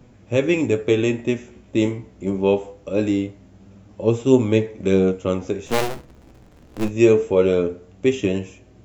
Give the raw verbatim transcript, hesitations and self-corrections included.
Having the palliative team involved early also make the transition easier for the patients